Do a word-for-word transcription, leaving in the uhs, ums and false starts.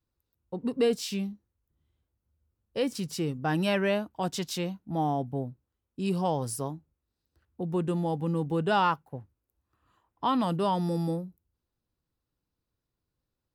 okpukpechi, echiche banyere ọchịchị ma ọ bụ ihe ọzọ, obodo ma ọ bụ n'obodo akụ, ọnọdụ ọmụmụ,